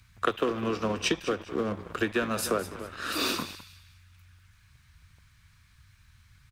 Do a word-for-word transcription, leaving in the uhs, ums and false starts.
которую нужно учитывать, придя на свадьбу.